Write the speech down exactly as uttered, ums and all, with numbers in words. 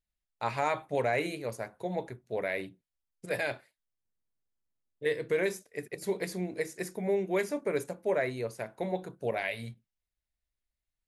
Ajá, por ahí, o sea, ¿cómo que por ahí? O sea, eh, pero es, es, es, un, es, un- es- es como un hueso, pero está por ahí, o sea, ¿cómo que por ahí?